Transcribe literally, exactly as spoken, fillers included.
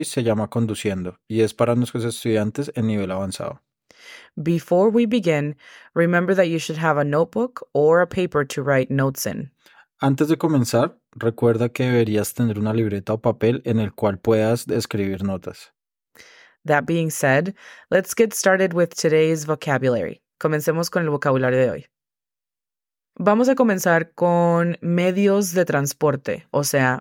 se llama Conduciendo y es para nuestros estudiantes en nivel avanzado. Before we begin, remember that you should have a notebook or a paper to write notes in. Antes de comenzar, recuerda que deberías tener una libreta o papel en el cual puedas escribir notas. That being said, let's get started with today's vocabulary. Comencemos con el vocabulario de hoy. Vamos a comenzar con medios de transporte, o sea,